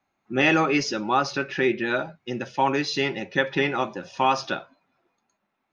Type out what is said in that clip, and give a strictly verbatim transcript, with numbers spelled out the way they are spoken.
Melo is a master trader in the Foundation and captain of the Faster.